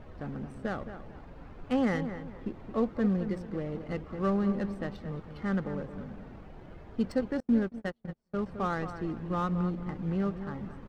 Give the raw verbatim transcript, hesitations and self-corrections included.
done himself, and he openly displayed a growing obsession with cannibalism. He took this new obsession so far as to eat raw meat at meal times,